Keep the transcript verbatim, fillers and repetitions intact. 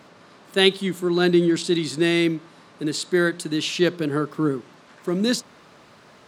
Thank you for lending your city's name and the spirit to this ship and her crew. From this